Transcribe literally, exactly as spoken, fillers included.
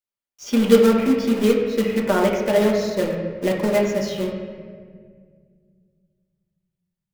S'il devint cultivé, ce fut par l'expérience seule, la conversation.